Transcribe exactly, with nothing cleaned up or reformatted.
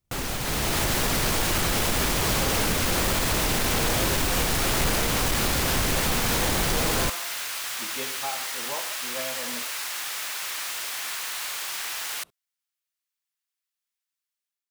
You get past the rock, you're out on the